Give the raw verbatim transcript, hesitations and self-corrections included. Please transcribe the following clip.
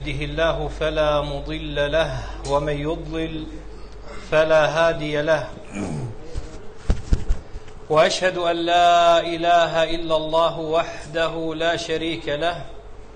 يهده الله فلا مضل له ومن يضلل فلا هادي له وأشهد أن لا إله إلا الله وحده لا شريك له